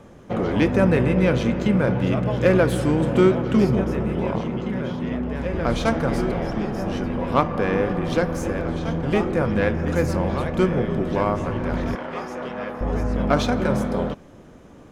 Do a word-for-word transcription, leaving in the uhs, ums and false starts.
Que l'éternelle énergie qui m'habite est la source de tout mon pouvoir. À chaque instant, je me rappelle et j'accepte l'éternelle présence de mon pouvoir intérieur. À chaque instant,